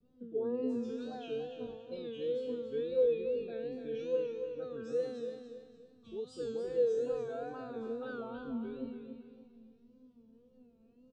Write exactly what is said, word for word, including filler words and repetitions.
Police, watching, dangerous, video, anything that can visually represent closely what it is that I have in my, in my life.